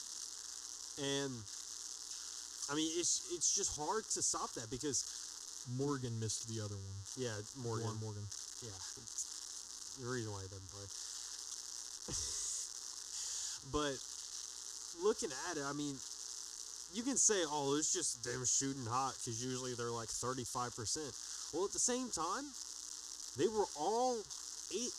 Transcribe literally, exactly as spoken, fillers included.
And, I mean, it's it's just hard to stop that because... Morgan missed the other one. Yeah, Morgan. Juwan Morgan. Yeah. It's the reason why he doesn't play. But, looking at it, I mean, you can say, oh, it's just them shooting hot because usually they're like thirty-five percent. Well, at the same time, they were all eight